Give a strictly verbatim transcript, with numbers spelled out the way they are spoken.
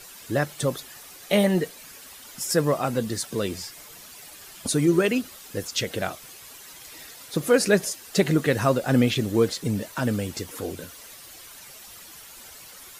laptops, and several other displays. So you ready? Let's check it out. So first, let's take a look at how the animation works in the animated folder.